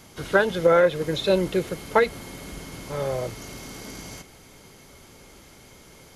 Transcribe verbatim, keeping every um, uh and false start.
For friends of ours, we're going to send them to for pipe uh,